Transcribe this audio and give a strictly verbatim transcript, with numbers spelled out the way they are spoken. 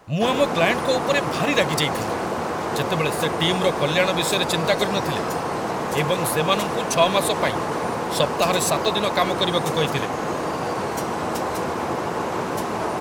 ମୁଁ ଆମ କ୍ଲାଏଣ୍ଟଙ୍କ ଉପରେ ଭାରି ରାଗି ଯାଇଥିଲି ଯେତେବେଳେ ସେ ଟିମ୍‌ର କଲ୍ୟାଣ ବିଷୟରେ ଚିନ୍ତା କରିନଥିଲେ ଏବଂ ସେମାନଙ୍କୁ ଛଅ ମାସ ପାଇଁ ସପ୍ତାହରେ ସାତ ଦିନ କାମ କରିବାକୁ କହିଥିଲେ।